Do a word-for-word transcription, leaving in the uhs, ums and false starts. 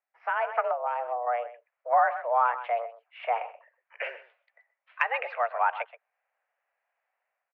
Aside from the rivalry, worth watching, Shane. I think it's worth watching.